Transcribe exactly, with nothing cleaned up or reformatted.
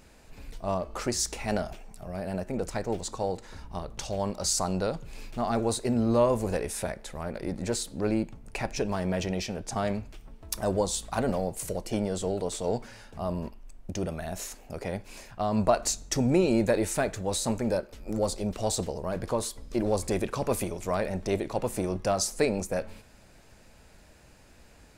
uh, Chris Kenner. All right, and I think the title was called uh, Torn Asunder. Now, I was in love with that effect, right? It just really captured my imagination at the time. I was, I don't know, fourteen years old or so. Um, do the math, okay? Um, but to me, that effect was something that was impossible, right? Because it was David Copperfield, right? And David Copperfield does things that